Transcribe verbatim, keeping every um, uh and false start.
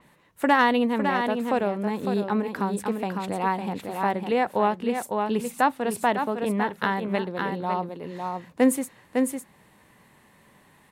For det er ingen hemmelighet at forholdene i amerikanske fengsler er helt forferdelige, og at lista for å sperre folk inne er veldig, veldig lav. Den siste, den siste